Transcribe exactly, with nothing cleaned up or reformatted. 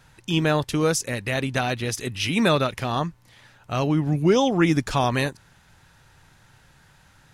email to us at daddydigest at gmail dot com. Uh, we will read the comment.